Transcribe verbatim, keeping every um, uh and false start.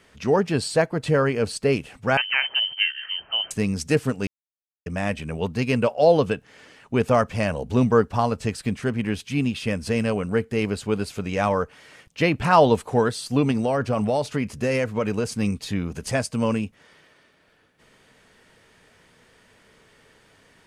Georgia's Secretary of State, Brad, things differently imagine, and we'll dig into all of it with our panel. Bloomberg Politics contributors Jeannie Sheehan Zaino and Rick Davis with us for the hour. Jay Powell, of course, looming large on Wall Street today. Everybody listening to the testimony.